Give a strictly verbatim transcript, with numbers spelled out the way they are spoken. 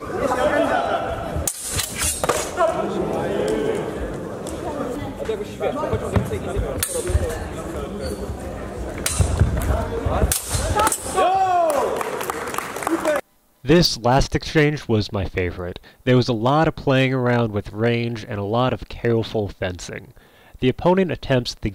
A to jakoś wiesz, choć więcej innych robię to... This last exchange was my favorite. There was a lot of playing around with range and a lot of careful fencing. The opponent attempts the